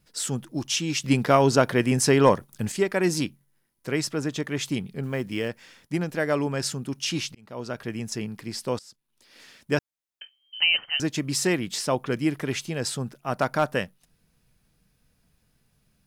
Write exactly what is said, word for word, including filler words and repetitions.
sunt uciși din cauza credinței lor. În fiecare zi, treisprezece creștini, în medie, din întreaga lume sunt uciși din cauza credinței în Hristos. De asemenea, zece biserici sau clădiri creștine sunt atacate.